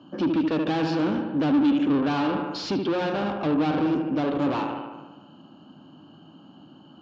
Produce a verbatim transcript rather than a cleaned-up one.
típica casa d'àmbit rural situada al barri del Raval.